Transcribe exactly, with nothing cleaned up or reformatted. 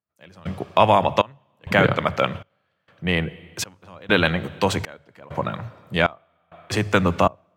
eli se on niin kuin avaamaton ja käyttämätön, niin se on edelleen niin kuin tosi käyttökelpoinen. Ja sitten tota,